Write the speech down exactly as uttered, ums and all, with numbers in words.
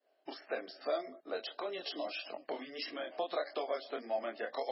ustępstwem, lecz koniecznością. Powinniśmy potraktować ten moment jako